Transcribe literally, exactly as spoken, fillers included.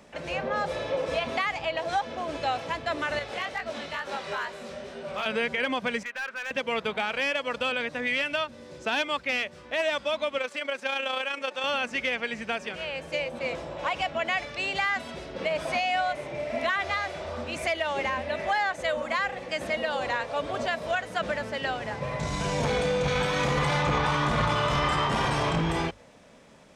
Divertirnos y estar en los dos puntos, tanto en Mar del Plata como en Carlos Paz. Bueno, te queremos felicitar, Celeste, por tu carrera, por todo lo que estás viviendo. Sabemos que es de a poco, pero siempre se va logrando todo, así que felicitaciones. Sí, sí, sí. Hay que poner pilas, deseos, ganas y se logra. Lo puedo asegurar que se logra, con mucho esfuerzo, pero se logra.